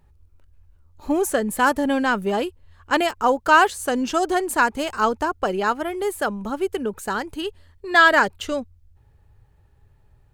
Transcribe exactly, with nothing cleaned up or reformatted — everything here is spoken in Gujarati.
હું સંસાધનોના વ્યય અને અવકાશ સંશોધન સાથે આવતા પર્યાવરણને સંભવિત નુકસાનથી નારાજ છું.